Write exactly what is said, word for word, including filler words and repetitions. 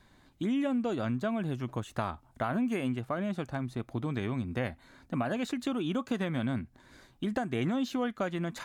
일 년 더 연장을 해줄 것이다라는 게 이제 파이낸셜 타임스의 보도 내용인데, 만약에 실제로 이렇게 되면은 일단 내년 시월까지는